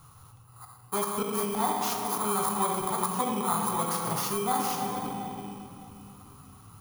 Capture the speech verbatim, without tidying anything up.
Les propietats són les qualitats animals o expressives